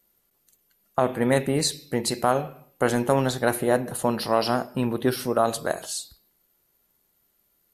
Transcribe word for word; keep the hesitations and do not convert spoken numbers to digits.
El primer pis, principal, presenta un esgrafiat de fons rosa i motius florals verds.